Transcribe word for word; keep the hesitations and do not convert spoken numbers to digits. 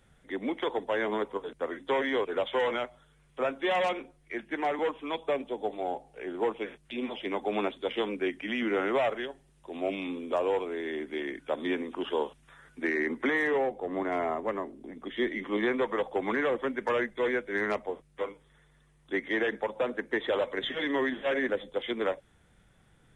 que muchos compañeros nuestros del territorio, de la zona, planteaban el tema del golf no tanto como el golf destino, sino como una situación de equilibrio en el barrio, como un dador de, de también incluso de empleo, como una, bueno, incluyendo que los comuneros del Frente para la Victoria tenían una posición de que era importante, pese a la presión inmobiliaria y la situación de la